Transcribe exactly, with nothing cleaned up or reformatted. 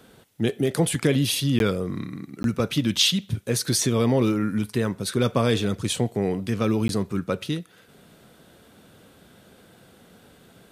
Mais, mais quand tu qualifies euh, le papier de cheap, est-ce que c'est vraiment le, le terme ? Parce que là, pareil, j'ai l'impression qu'on dévalorise un peu le papier.